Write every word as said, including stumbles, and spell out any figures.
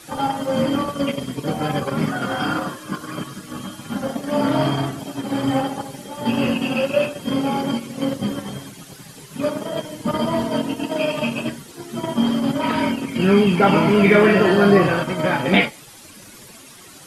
Yung dapat yung gawin ito kung ano yun.